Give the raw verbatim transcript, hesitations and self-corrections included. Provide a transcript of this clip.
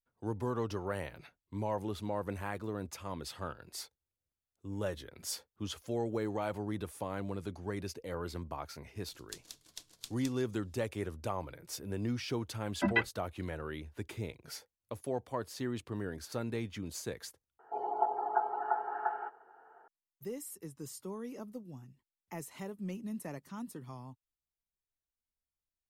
Roberto Duran, Marvelous Marvin Hagler, and Thomas Hearns. Legends, whose four-way rivalry defined one of the greatest eras in boxing history. Relive their decade of dominance in the new Showtime sports documentary, The Kings, a four-part series premiering Sunday, June sixth. This is the story of the one. As head of maintenance at a concert hall,